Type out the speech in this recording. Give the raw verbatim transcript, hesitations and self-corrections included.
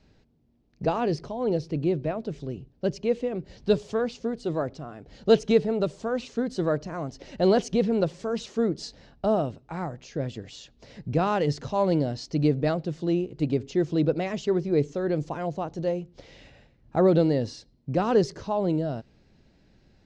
God is calling us to give bountifully. Let's give Him the first fruits of our time. Let's give Him the first fruits of our talents. And let's give Him the first fruits of our treasures. God is calling us to give bountifully, to give cheerfully. But may I share with you a third and final thought today? I wrote on this. God is calling us